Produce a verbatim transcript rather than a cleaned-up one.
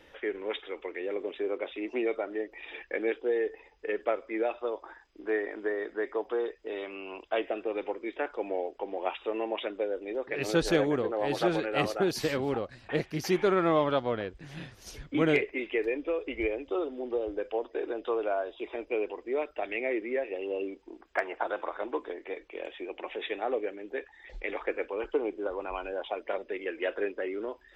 nuestro, porque ya lo considero casi mío también, en este eh, partidazo de, de, de COPE eh, hay tantos deportistas como, como gastrónomos empedernidos que eso no es seguro, no vamos eso, a poner es, eso es seguro, exquisito no nos vamos a poner. Y, bueno, que, y que dentro y que dentro del mundo del deporte, dentro de la exigencia deportiva, también hay días, y ahí hay Cañizares, por ejemplo, que, que, que ha sido profesional, obviamente, en los que te puedes permitir de alguna manera saltarte, y el día treinta y uno